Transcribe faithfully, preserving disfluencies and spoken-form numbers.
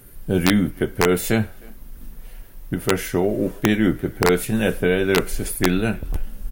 Rupepøse. Hun får se opp i rupepøsen etter ei drøpsestille.